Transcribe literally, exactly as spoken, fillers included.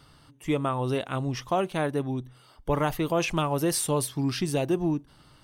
توی مغازه عموش کار کرده بود، با رفیقاش مغازه سازفروشی زده بود